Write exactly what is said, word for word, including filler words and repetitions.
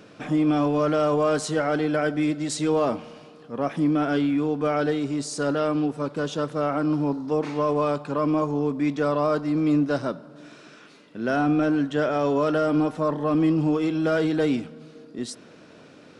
رحمه ولا واسع للعبيد سواه. رحم أيوب عليه السلام فكشف عنه الضر وأكرمه بجراد من ذهب لا ملجأ ولا مفر منه إلا إليه.